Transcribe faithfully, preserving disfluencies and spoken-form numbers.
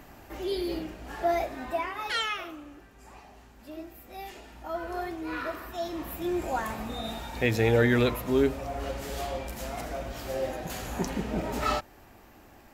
But Dad and Jason are wearing the same sunglasses. Hey Zane, are your lips blue?